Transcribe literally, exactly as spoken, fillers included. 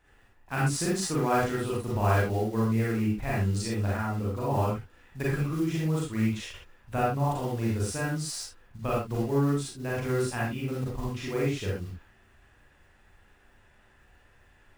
And since the writers of the Bible were merely pens in the hand of God, the conclusion was reached that not only the sense, but the words, letters, and even the punctuation